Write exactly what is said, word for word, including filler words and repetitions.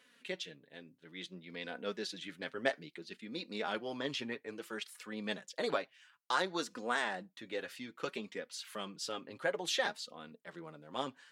kitchen. And the reason you may not know this is you've never met me, because if you meet me, I will mention it in the first three minutes. Anyway, I was glad to get a few cooking tips from some incredible chefs on Everyone and Their Mom.